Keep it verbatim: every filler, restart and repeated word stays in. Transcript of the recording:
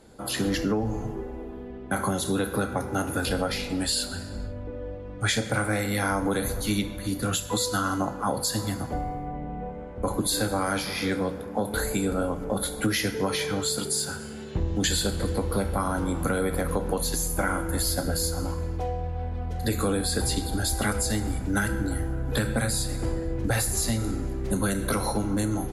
Příliš dlouho. Nakonec bude klepat na dveře vaší mysli. Vaše pravé já bude chtít být rozpoznáno a oceněno. Pokud se váš život odchýlil od tužeb vašeho srdce, může se toto klepání projevit jako pocit ztráty sebe sama. Kdykoliv se cítíme ztracení, na dně, depresi, bezcenní nebo jen trochu mimo,